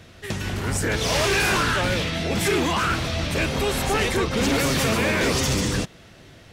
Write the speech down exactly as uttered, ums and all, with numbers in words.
うせえ落ちるわデッドスパイク